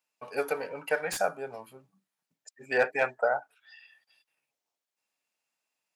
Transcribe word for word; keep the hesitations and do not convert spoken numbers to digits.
Eu também, eu não quero nem saber não, viu. Se vier tentar